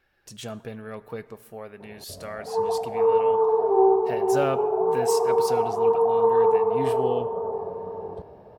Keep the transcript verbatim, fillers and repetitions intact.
to jump in real quick before the news starts and just give you a little heads up. This episode is a little bit longer than usual.